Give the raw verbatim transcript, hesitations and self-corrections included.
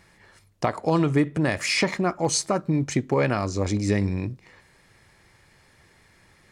tak on vypne všechna ostatní připojená zařízení